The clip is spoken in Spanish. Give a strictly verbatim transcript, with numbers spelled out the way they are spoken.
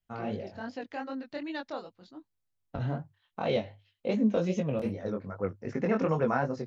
Ah, que, que ya. están cerca donde termina todo, pues, ¿no? Ajá. Ah, ya. Es entonces sí se me lo ya, es lo que me acuerdo. Es que tenía otro nombre más, no sé